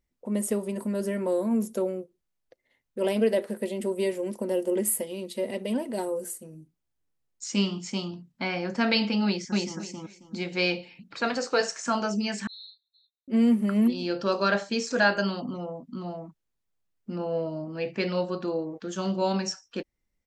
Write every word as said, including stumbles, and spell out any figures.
Comecei ouvindo com meus irmãos, então eu lembro da época que a gente ouvia junto quando era adolescente. É, é bem legal, assim. Sim, sim. É, eu também tenho isso, assim, de ver, principalmente as coisas que são das minhas raízes. E Uhum. eu tô agora fissurada no, no, no, no, no E P novo do, do João Gomes, que